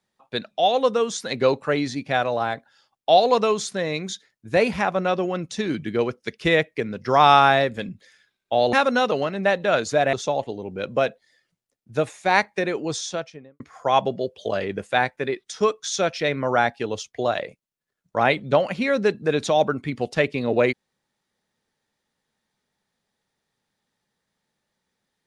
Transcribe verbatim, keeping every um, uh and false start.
and all of those things, Go Crazy Cadillac, all of those things, they have another one too to go with the kick and the drive and all. Have another one, and that does, that adds assault a little bit. But the fact that it was such an improbable play, the fact that it took such a miraculous play, right? Don't hear that, that it's Auburn people taking away